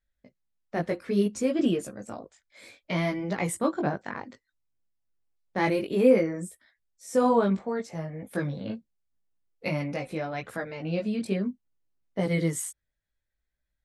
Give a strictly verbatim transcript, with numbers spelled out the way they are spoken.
that the creativity is a result. And I spoke about that, that it is so important for me, and I feel like for many of you too, that it is